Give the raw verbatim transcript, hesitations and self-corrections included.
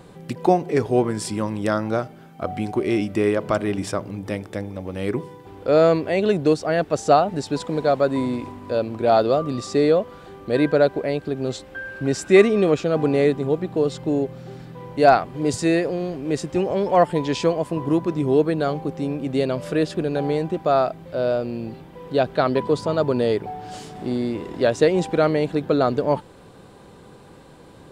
Ticon é jovem Sion Yanga, a binco é ideia para realizar um think tank na Bonaire? Um, eigenlijk dois anos passados, depois que eu acabei de um, graduar do liceu, me para que eigenlijk nos Ministério de Inovação na Bonaire tem hobby que ja, me se um me se tem uma organização ou um grupo de jovens não que tem ideia não fresco na mente para um, ja cambiar coisa na Bonaire e ja se inspirar me eigenlijk para lançar